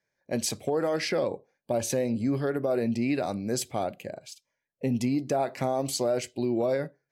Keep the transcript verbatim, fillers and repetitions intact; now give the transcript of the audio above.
And support our show by saying you heard about Indeed on this podcast. Indeed.com slash Blue Wire.